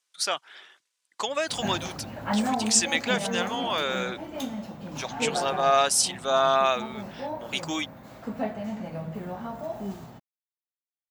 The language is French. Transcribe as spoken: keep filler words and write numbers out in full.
tout ça. Quand on va être au mois d'août, je vous dis que ces mecs-là finalement, heu, genre Kurzawa, Silva, heu, Rico, ils 급할 때는 그냥 연필로 하고 음.